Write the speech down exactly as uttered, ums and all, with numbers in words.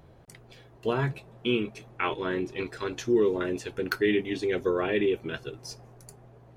Black ink outlines and contour lines have been created using a variety of methods.